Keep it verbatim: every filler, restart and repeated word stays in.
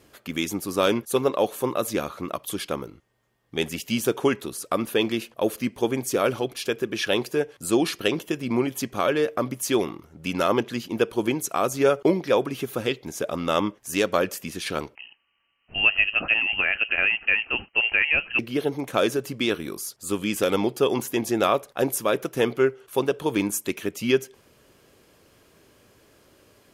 gewesen zu sein, sondern auch von Asiachen abzustammen. Wenn sich dieser Kultus anfänglich auf die Provinzialhauptstädte beschränkte, so sprengte die munizipale Ambition, die namentlich in der Provinz Asia unglaubliche Verhältnisse annahm, sehr bald diese Schranken. Regierenden Kaiser Tiberius sowie seiner Mutter und dem Senat ein zweiter Tempel von der Provinz dekretiert,